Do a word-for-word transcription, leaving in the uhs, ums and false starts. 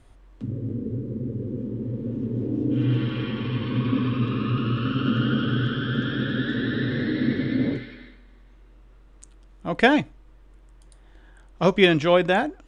Okay. I hope you enjoyed that.